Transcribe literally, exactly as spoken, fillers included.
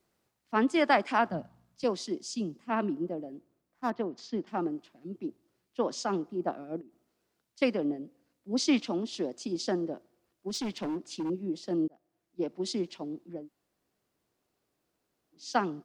凡接待他的，就是信他名的人，他就赐他们权柄，做上帝的儿女。这个人不是从血气生的，不是从情欲生的，也不是从人上